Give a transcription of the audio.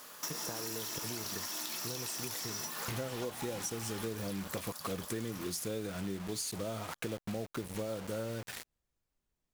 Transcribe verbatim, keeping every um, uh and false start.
بتاع الطابور ده الله يمسيه بالخير. لا هو في اساس ده انت فكرتني باستاذ يعني. بص بقى احكي لك موقف بقى ده